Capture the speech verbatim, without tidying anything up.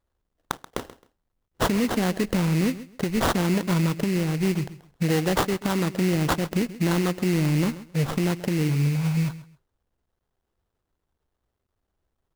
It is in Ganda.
Kimu kyakutaano tebissaamu amakumi abiri ng'ogasseeko amakumi asatu n'amakumi ana ofuna kkumi na munaana.